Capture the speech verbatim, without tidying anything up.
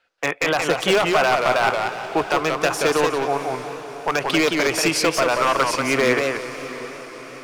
en, en las esquivas para, para justamente hacer un, un, un esquive preciso para no recibir el,